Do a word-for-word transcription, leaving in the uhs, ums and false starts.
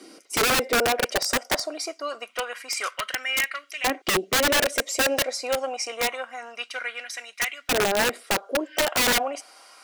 Si bien el tribunal rechazó esta solicitud, dictó de oficio otra medida cautelar que impide la recepción de residuos domiciliarios en dicho relleno sanitario, pero a la vez faculta a la municipalidad